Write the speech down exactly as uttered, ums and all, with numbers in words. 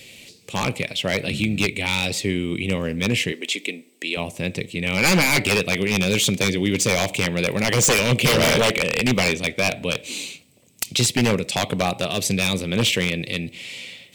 podcast, right? Like you can get guys who, you know, are in ministry, but you can be authentic, you know, and I mean, I get it. Like, you know, there's some things that we would say off camera that we're not going to say on camera, like anybody's like that, but just being able to talk about the ups and downs of ministry and, and